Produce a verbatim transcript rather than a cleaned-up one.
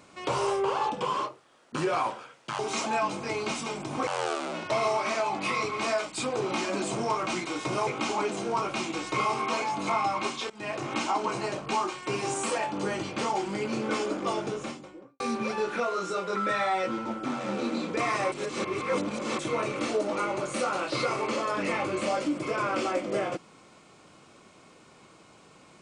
Yo, Snell thing too quick. All hell King Neptune and his water breathers. No for his water feeders. Don't waste time with your net. Our network is set, ready, go. Many know others. Maybe the colors of the mad. Needy bag. twenty-four hour sign. Shower line habits while you die like rap.